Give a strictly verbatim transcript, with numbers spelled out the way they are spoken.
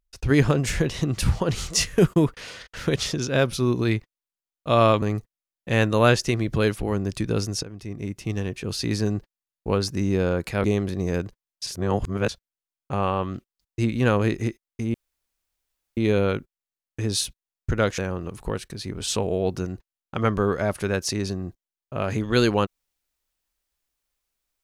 three hundred twenty-two, which is absolutely um. And the last team he played for in the two thousand seventeen eighteen N H L season was the uh, Cow Games, and he had um he you know he he, he uh his production down, of course, because he was so old. And I remember after that season, uh, he really wanted